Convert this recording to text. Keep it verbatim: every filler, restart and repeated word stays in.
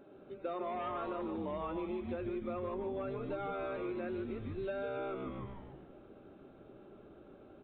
افترى على الله الكذب وهو يدعى إلى الإسلام